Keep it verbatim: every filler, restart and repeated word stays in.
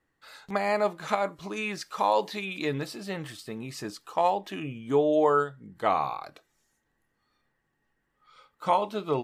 Man of God, please call to, and this is interesting, he says, call to your God. Call to the